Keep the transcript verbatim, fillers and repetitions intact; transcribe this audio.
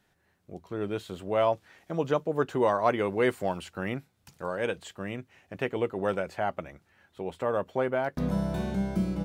We'll clear this as well, and we'll jump over to our audio waveform screen, or our edit screen, and take a look at where that's happening. So we'll start our playback.